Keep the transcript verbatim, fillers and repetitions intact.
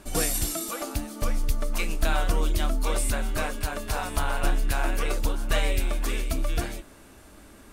we Kinkarunya kosa kata tamaran kare